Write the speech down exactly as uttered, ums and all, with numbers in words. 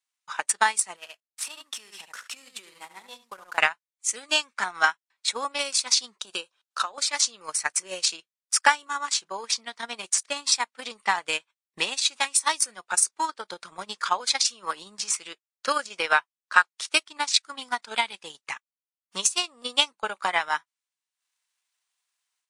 発売され、せんきゅうひゃくきゅうじゅうななねん頃から数年間は証明写真機で顔写真を撮影し、使い回し防止のため熱転写プリンターで名刺大サイズのパスポートとともに顔写真を印字する、当時では画期的な仕組みが取られていた。にせんにねん頃からは